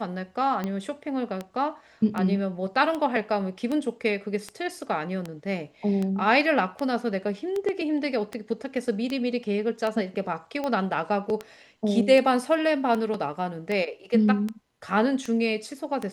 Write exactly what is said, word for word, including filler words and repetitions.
만날까? 아니면 쇼핑을 갈까? 음음. 아니면 뭐 다른 거 할까? 뭐 기분 좋게 그게 스트레스가 아니었는데 어. 아이를 낳고 나서 내가 힘들게 힘들게 어떻게 부탁해서 미리미리 계획을 짜서 이렇게 맡기고 난 나가고 어. 기대 반 설렘 반으로 나가는데 이게 딱 음. 가는 중에 취소가 됐